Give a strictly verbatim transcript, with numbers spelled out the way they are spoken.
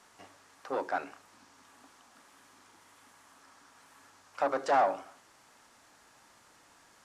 ทั่วกันข้าพเจ้า